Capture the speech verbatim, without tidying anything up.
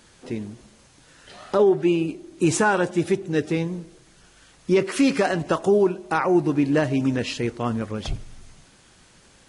أو بإثارة فتنة يكفيك أن تقول أعوذ بالله من الشيطان الرجيم.